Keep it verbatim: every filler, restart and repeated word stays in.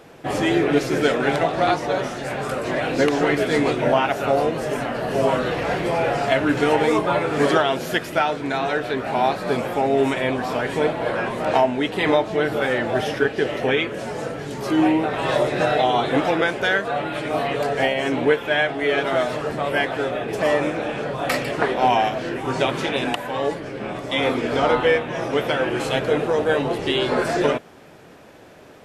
See, this is the original process. They were wasting a lot of foam for every building. It was around six thousand dollars in cost in foam and recycling. Um, we came up with a restrictive plate to uh, implement there, and with that we had a factor of ten uh, reduction in foam, and none of it with our recycling program was being put